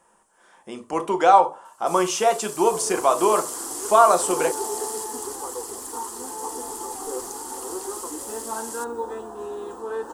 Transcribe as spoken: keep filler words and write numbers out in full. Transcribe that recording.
Em Portugal, a manchete do Observador fala sobre a...